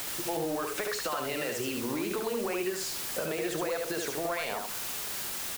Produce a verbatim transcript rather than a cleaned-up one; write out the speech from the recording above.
people who were fixed on him as he regally made his, uh, made his way up this ramp.